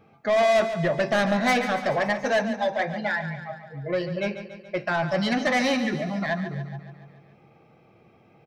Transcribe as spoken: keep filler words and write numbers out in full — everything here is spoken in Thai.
ก็เดี๋ยวไปตามมาให้ครับแต่ว่านักแสดงที่เอาไปไม่นานครับผมก็เลยไม่ได้ไปตามตอนนี้นักแสดงยังอยู่ในห้องน้ำอยู่